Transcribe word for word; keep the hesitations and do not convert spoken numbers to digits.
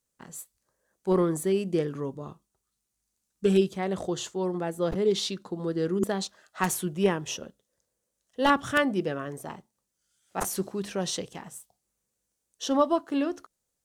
است. برنزه‌ای دلربا. به هیکل خوشفرم و ظاهر شیک و مدروزش حسودیم شد. لبخندی به من زد و سکوت را شکست. شما با کلود